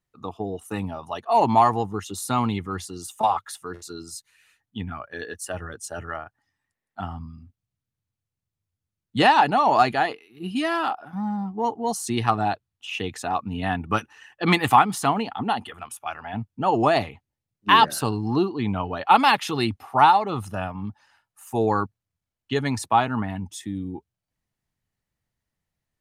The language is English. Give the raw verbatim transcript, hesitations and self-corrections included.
the whole thing of like, oh, Marvel versus Sony versus Fox versus, you know, et cetera, et cetera. Um, yeah, no, like I, yeah, uh, we'll, we'll see how that shakes out in the end. But I mean, if I'm Sony, I'm not giving up Spider-Man. No way. Yeah. Absolutely no way. I'm actually proud of them for giving Spider-Man to